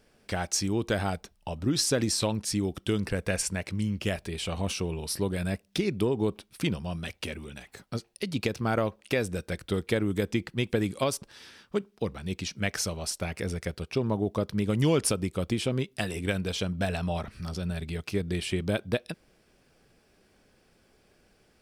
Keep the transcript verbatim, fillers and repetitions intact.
Káció, tehát a brüsszeli szankciók tönkretesznek minket és a hasonló szlogenek két dolgot finoman megkerülnek. Az egyiket már a kezdetektől kerülgetik, mégpedig azt, hogy Orbánék is megszavazták ezeket a csomagokat, még a nyolcadikat is, ami elég rendesen belemar az energia kérdésébe, de